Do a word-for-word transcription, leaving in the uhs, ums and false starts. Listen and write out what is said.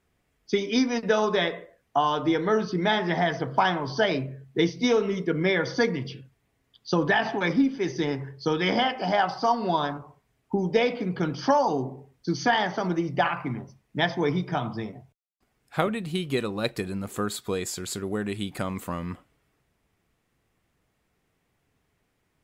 See, even though that uh, the emergency manager has the final say, they still need the mayor's signature. So that's where he fits in. So they had to have someone who they can control to sign some of these documents. That's where he comes in. How did he get elected in the first place, or sort of where did he come from?